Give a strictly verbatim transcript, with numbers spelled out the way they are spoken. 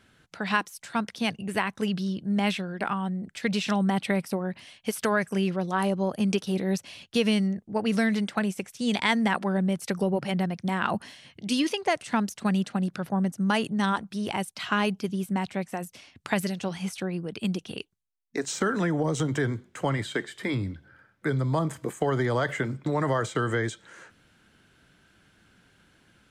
Perhaps Trump can't exactly be measured on traditional metrics or historically reliable indicators, given what we learned in twenty sixteen and that we're amidst a global pandemic now. Do you think that Trump's twenty twenty performance might not be as tied to these metrics as presidential history would indicate? It certainly wasn't in twenty sixteen. In the month before the election, one of our surveys